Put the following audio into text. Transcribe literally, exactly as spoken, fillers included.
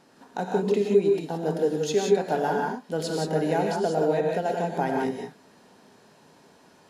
Ha contribuït amb la traducció en català dels materials de la web de la campanya.